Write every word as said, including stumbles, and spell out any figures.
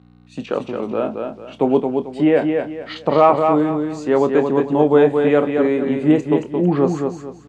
сейчас, сейчас уже, да, да, да, что вот, вот те штрафы, штрафы все вот эти вот новые оферты и весь тот ужас, ужас